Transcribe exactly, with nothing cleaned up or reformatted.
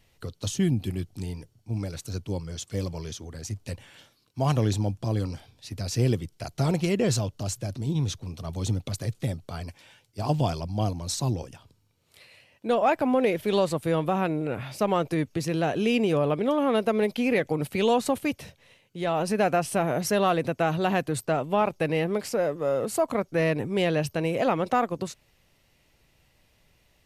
jotta syntynyt, niin mun mielestä se tuo myös velvollisuuden sitten mahdollisimman paljon sitä selvittää. Tai ainakin edesauttaa sitä, että me ihmiskuntana voisimme päästä eteenpäin ja availla maailman saloja. No aika moni filosofi on vähän samantyyppisillä linjoilla. Minullahan on tämmöinen kirja kuin Filosofit. Ja sitä tässä selailin tätä lähetystä varten. Esimerkiksi Sokrateen mielestäni elämän tarkoitus